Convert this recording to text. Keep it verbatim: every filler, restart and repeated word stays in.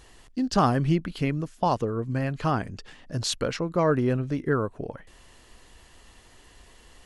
In time, he became the father of mankind and special guardian of the Iroquois.